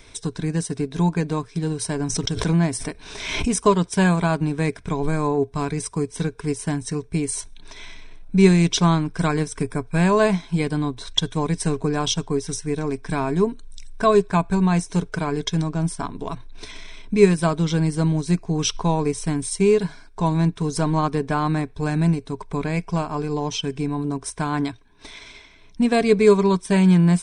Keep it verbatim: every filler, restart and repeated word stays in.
sedamsto trideset druge do hiljadu sedamsto četrnaeste i skoro ceo radni vek proveo u parijskoj crkvi Saint-Sulpice. Bio je i član kraljevske kapele, jedan od četvorice orguljaša koji su svirali kralju, kao i kapelmajstor kraljičinog ansambla. Bio je zadužen i za muziku u školi Saint-Cyr, konventu za mlade dame plemenitog porekla, ali lošeg imovnog stanja. Niver je bio vrlo cenjen ne